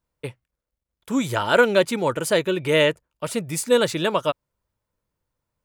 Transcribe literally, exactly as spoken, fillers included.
तूं ह्या रंगाची मोटारसायकल घेत अशें दिसलें नाशिल्लें म्हाका.